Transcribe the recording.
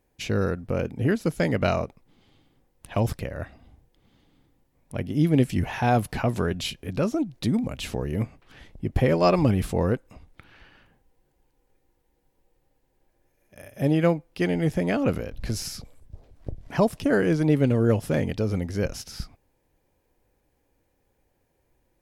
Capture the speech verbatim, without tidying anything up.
insured. But here's the thing about healthcare. Like, even if you have coverage, it doesn't do much for you. You pay a lot of money for it, and you don't get anything out of it, because healthcare isn't even a real thing. It doesn't exist.